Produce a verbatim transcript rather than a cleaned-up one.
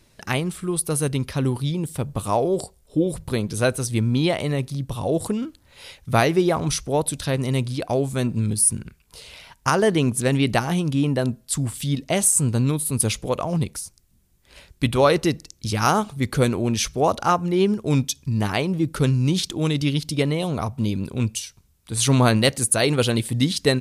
Einfluss, dass er den Kalorienverbrauch hochbringt. Das heißt, dass wir mehr Energie brauchen, weil wir ja, um Sport zu treiben, Energie aufwenden müssen. Allerdings, wenn wir dahin gehen, dann zu viel essen, dann nutzt uns der Sport auch nichts. Bedeutet, ja, wir können ohne Sport abnehmen und nein, wir können nicht ohne die richtige Ernährung abnehmen. Und das ist schon mal ein nettes Zeichen wahrscheinlich für dich, denn